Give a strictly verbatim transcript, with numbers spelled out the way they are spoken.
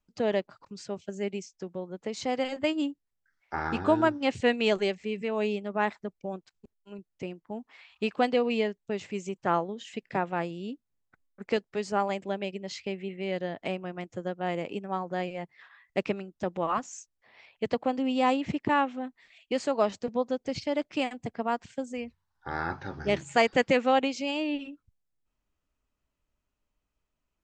doutora que começou a fazer isso do bolo da Teixeira é daí. E como a Ah, minha família viveu aí no bairro da Ponte por muito tempo, e quando eu ia depois visitá-los, ficava aí, porque eu depois, além de Lamego, ainda cheguei a viver eh, em Moimenta da Beira e numa aldeia a caminho de Taboaço. Então, quando eu ia aí, ficava. Eu só gosto do bolo da Teixeira quente, acabado de fazer. ah, tá E a bem. receita teve origem aí.